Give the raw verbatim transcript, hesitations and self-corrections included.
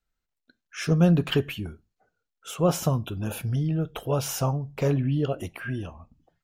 Chemin de Crépieux, soixante-neuf mille trois cents Caluire-et-Cuire